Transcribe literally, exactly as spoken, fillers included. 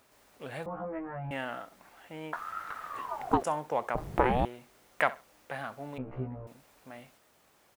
หรือให้กูทำยังไงเนี่ยให้กูจองตั๋วกลับไปกลับไปหาพวกมึงอีกทีนึงไหม